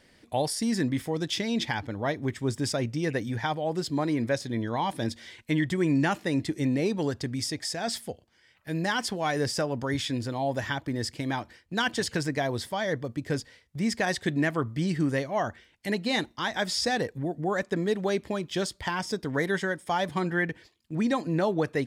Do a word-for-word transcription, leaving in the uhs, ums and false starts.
all season before the change happened, right? Which was this idea that you have all this money invested in your offense and you're doing nothing to enable it to be successful. And that's why the celebrations and all the happiness came out, not just because the guy was fired, but because these guys could never be who they are. And again, I, I've said it, we're, we're at the midway point, just past it. The Raiders are at five hundred. We don't know what they